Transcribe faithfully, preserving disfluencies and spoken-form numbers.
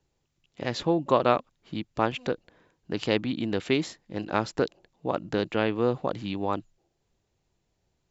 as Ho got out he punched the cabby in the face and asked what the driver what he want